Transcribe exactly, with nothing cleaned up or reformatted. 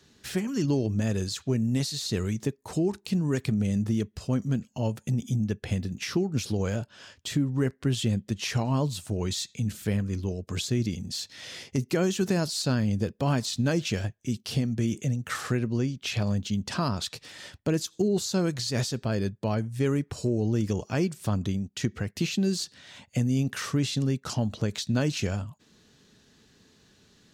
family law matters when necessary, the court can recommend the appointment of an independent children's lawyer to represent the child's voice in family law proceedings. It goes without saying that by its nature, it can be an incredibly challenging task, but it's also exacerbated by very poor legal aid funding to practitioners and the increasingly complex nature